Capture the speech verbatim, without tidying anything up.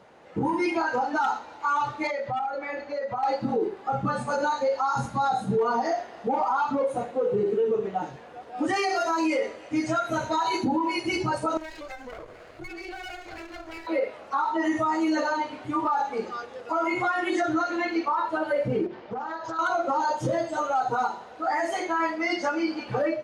भूमि का धंधा आपके बाड़मेर के बायथू और पचपदरा के आसपास हुआ है, वो आप लोग सबको देखने को मिला है। मुझे ये बताइए कि जब सरकारी भूमि थी पचपदरा के अंदर, आपने रिफाइनरी लगाने की क्यों बात की? और रिफाइनरी जब लगने की बात चल रही थी, धारा चार और धारा छह चल रहा था, तो ऐसे टाइम में जमीन की खरीद